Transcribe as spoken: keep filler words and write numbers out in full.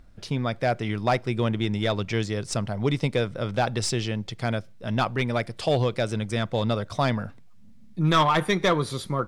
A team like that, that you're likely going to be in the yellow jersey at some time. What do you think of, of that decision to kind of uh, not bring like a tall hook as an example, another climber? No, I think that was a smart